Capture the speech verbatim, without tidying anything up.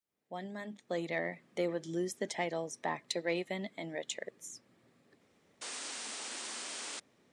One month later, they would lose the titles back to Raven and Richards.